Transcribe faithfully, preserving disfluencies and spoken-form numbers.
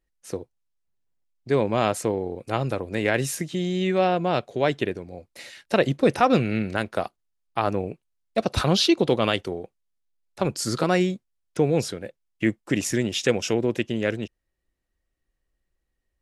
そう。でもまあそう、なんだろうね。やりすぎはまあ怖いけれども。ただ一方で多分なんか、あの、やっぱ楽しいことがないと多分続かないと思うんですよね。ゆっくりするにしても衝動的にやるに